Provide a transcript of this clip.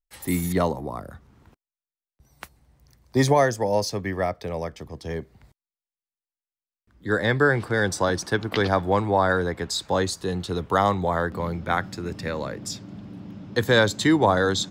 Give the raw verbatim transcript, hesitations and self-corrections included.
the yellow wire. These wires will also be wrapped in electrical tape. Your amber and clearance lights typically have one wire that gets spliced into the brown wire going back to the taillights. If it has two wires,